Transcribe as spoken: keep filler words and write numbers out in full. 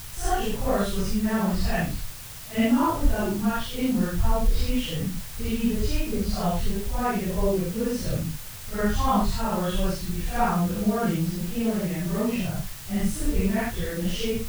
Such a course was he now intent, and not without much inward palpitation did he betake himself to the quiet abode of wisdom, where Tom Towers was to be found o' mornings inhaling ambrosia and sipping nectar in the shape